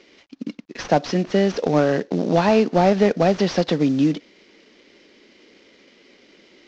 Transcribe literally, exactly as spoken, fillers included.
substances, or why why is there why is there such a renewed